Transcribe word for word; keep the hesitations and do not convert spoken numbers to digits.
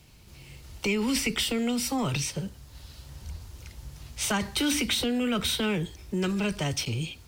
તેવું શિક્ષણનો શું અર્થ? સાચું શિક્ષણનું લક્ષણ નમ્રતા છે.